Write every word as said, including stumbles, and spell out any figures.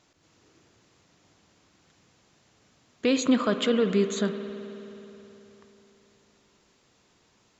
песня хочу любится